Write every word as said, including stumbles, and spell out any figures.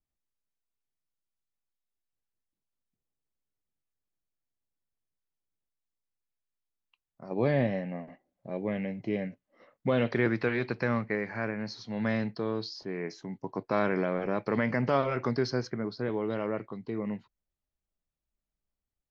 Ah, bueno, ah, bueno, entiendo. Bueno, querido Víctor, yo te tengo que dejar en esos momentos. eh, Es un poco tarde, la verdad, pero me ha encantado hablar contigo. Sabes que me gustaría volver a hablar contigo en un